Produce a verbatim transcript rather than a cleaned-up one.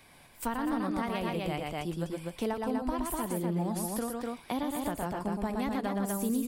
Faranno notare ai detective che la comparsa del mostro era stata accompagnata da un sinistro